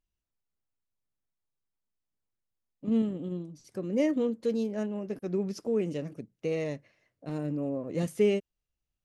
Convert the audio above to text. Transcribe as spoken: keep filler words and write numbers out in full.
うんうん。しかもね、本当に、あの、だから動物公園じゃなくって、あの、野生